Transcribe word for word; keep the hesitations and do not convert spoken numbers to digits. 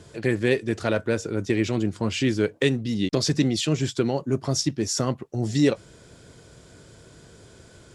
rêvait d'être à la place d'un dirigeant d'une franchise N B A. Dans cette émission, justement, le principe est simple, on vire